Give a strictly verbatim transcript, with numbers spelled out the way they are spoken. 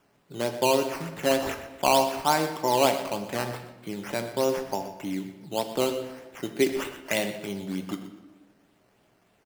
Laboratory tests found high chloride content in samples of the water, sewage and in the